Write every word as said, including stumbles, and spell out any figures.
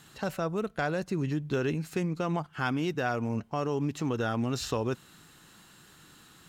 تصور غلطی وجود داره، این فکر می‌کنم ما همه درمان‌ها رو میتونیم با درمان ثابت